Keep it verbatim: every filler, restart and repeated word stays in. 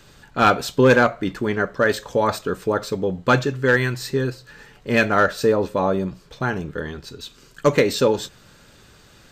uh, split up between our price cost or flexible budget variances and our sales volume planning variances. Okay, so